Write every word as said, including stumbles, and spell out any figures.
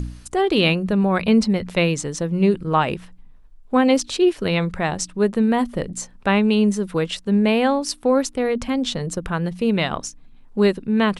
Studying the more intimate phases of newt life, one is chiefly impressed with the methods by means of which the males force their attentions upon the females, with matrimony.